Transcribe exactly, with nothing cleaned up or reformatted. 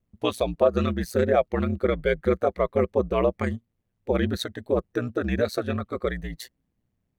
ଉପସମ୍ପାଦନ ବିଷୟରେ ଆପଣଙ୍କର ବ୍ୟଗ୍ରତା ପ୍ରକଳ୍ପ ଦଳ ପାଇଁ ପରିବେଶଟିକୁ ଅତ୍ୟନ୍ତ ନିରାଶାଜନକ କରିଦେଇଛି।